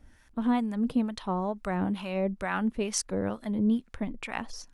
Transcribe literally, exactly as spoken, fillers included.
Behind them came a tall, brown-haired, brown-faced girl in a neat print dress.